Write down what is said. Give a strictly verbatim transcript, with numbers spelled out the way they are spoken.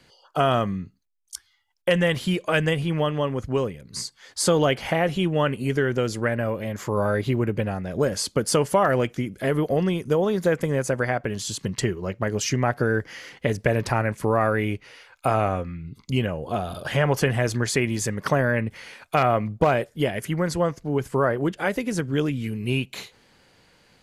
Um, and then he and then he won one with Williams. So like, had he won either of those, Renault and Ferrari, he would have been on that list. But so far, like the every only the only thing that's ever happened has just been two. Like Michael Schumacher has Benetton and Ferrari. Um, you know, uh, Hamilton has Mercedes and McLaren. Um, but yeah, if he wins one with Ferrari, which I think is a really unique